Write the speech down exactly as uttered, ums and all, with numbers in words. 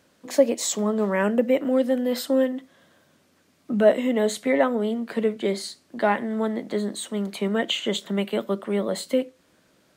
Looks like it swung around a bit more than this one. But who knows, Spirit Halloween could have just gotten one that doesn't swing too much just to make it look realistic.